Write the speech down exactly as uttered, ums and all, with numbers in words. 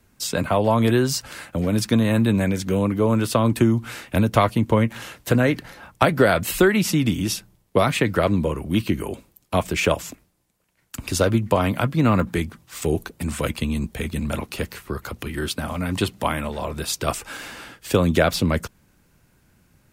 and how long it is and when it's going to end, and then it's going to go into song two and a talking point. Tonight, I grabbed thirty C Ds. Well, actually, I grabbed them about a week ago off the shelf because I've been buying, I've been on a big folk and Viking and pagan metal kick for a couple of years now, and I'm just buying a lot of this stuff, filling gaps in my